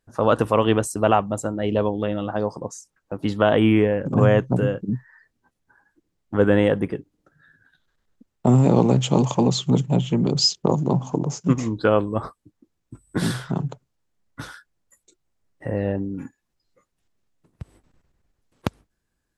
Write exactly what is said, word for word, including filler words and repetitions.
فوقت فراغي بس بلعب مثلا اي لعبه اونلاين ولا حاجه وخلاص، مفيش بقى اي آه، هوايات بدنيه قد كده. آه والله إن شاء الله خلص ونرجع الجيم، بس إن شاء الله نخلص يعني. ان شاء الله. يلا. آم،